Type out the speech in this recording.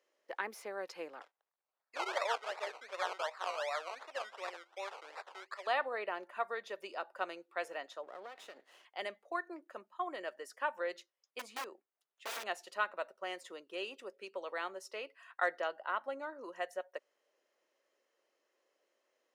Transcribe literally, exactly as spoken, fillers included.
I'm Sarah Taylor. Media organizations around Ohio are once again joining forces to collaborate on coverage of the upcoming presidential election. An important component of this coverage is you. Joining us to talk about the plans to engage with people around the state are Doug Oplinger, who heads up the